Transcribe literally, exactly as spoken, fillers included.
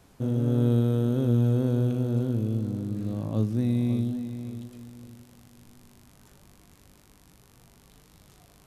العظيم.